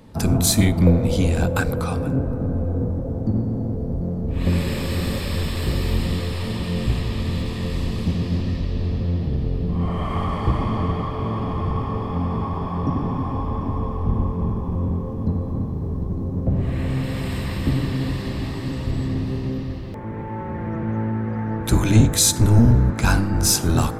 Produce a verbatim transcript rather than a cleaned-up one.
den Zügen hier ankommen. Du liegst nun ganz locker